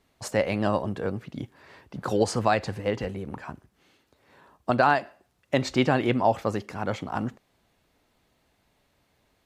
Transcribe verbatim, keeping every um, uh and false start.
aus der Enge und irgendwie die, die große, weite Welt erleben kann. Und da entsteht dann eben auch, was ich gerade schon ansprach,